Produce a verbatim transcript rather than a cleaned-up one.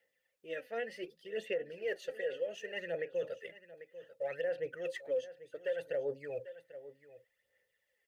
Η εμφάνιση και κυρίως η ερμηνεία της Σοφίας Βόσου είναι δυναμικότατη. Ο Ανδρέας Μικρούτσικος στο τέλος του τραγουδιού